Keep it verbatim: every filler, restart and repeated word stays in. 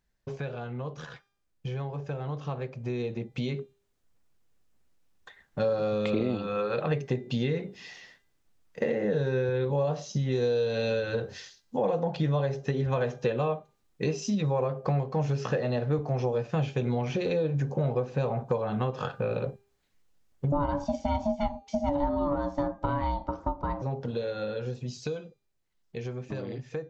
Faire un autre. Je vais en refaire un autre avec des, des pieds. Ok. Euh, avec des pieds. Et euh, voilà, si euh, voilà, donc il va rester, il va rester là. Et si voilà, quand, quand je serai énervé ou quand j'aurai faim, je vais le manger. Et du coup, on refait encore un autre. euh, Voilà, si c'est si c'est si c'est vraiment euh, sympa et parfois par Par exemple, exemple, euh, je suis seul et je veux faire une Oui. fête.